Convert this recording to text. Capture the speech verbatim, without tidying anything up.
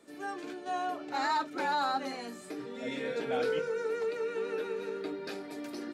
I promise you.